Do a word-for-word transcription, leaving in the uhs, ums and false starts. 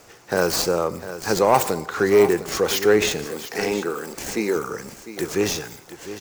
has um, has often created frustration and anger and fear and division.